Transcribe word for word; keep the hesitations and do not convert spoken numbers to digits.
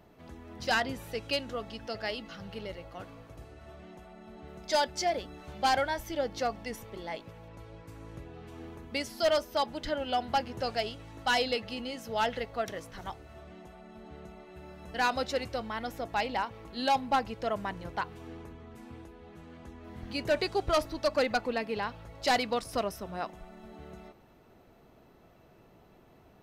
चारि second row गीत गाई भांगिले रेकर्ड। चर्चा रे वाराणसी रो जगदीश पिल्लाई विश्वर सबुठारु लंबा गीत गाई पाइले गिनीज वर्ल्ड रेकर्ड रे स्थान। रामचरित मानस पाइला लंबा गीतर मान्यता। गीतटी को प्रस्तुत करने को लगिला चारि वर्षर समय।